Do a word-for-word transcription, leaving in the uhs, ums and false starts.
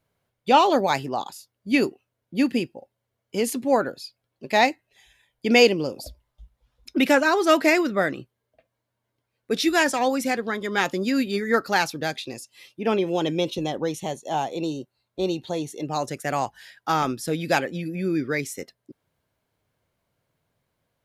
Y'all are why he lost. You, you people, his supporters. Okay. You made him lose because I was okay with Bernie. But you guys always had to run your mouth, and you, you're a class reductionist. You don't even want to mention that race has uh, any any place in politics at all. Um, so you got to you you erase it.